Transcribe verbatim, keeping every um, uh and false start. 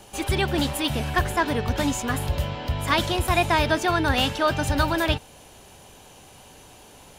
出力について深く探ることにします。再建された江戸城の影響とその後の歴